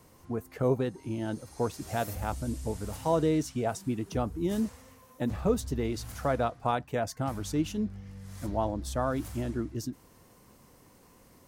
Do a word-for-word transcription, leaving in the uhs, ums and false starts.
with COVID. And of course, it had to happen over the holidays. He asked me to jump in and host today's TriDot podcast conversation. And while I'm sorry Andrew isn't